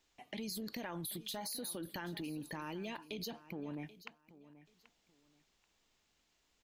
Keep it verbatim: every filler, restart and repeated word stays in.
risulterà un successo soltanto in Italia e Giappone.